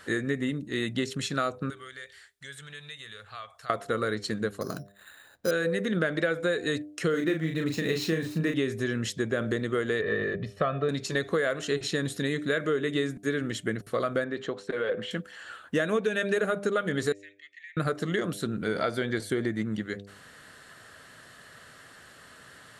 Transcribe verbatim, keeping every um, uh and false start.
Eee, ne diyeyim, eee, geçmişin altında böyle gözümün önüne geliyor ha hatıralar içinde falan. Eee, ne bileyim ben biraz da, eee, köyde büyüdüğüm için eşeğin üstünde gezdirirmiş dedem beni böyle, eee, bir sandığın içine koyarmış, eşeğin üstüne yükler, böyle gezdirirmiş beni falan. Ben de çok severmişim. Yani o dönemleri hatırlamıyorum. Mesela sen hatırlıyor musun, eee, az önce söylediğin gibi?